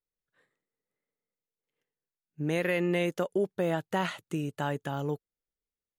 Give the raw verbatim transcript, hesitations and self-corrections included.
Merenneito upea tähtii taitaa lukea.